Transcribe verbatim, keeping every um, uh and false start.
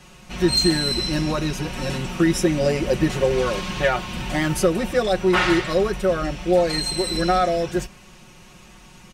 in what is an increasingly a digital world. Yeah. And so we feel like we, we owe it to our employees. We're not all just